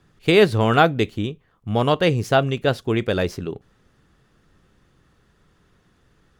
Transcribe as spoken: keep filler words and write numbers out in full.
সেয়ে ঝৰ্ণাক দেখি মনতে হিচাপ নিকাচ কৰি পেলাইছিলোঁ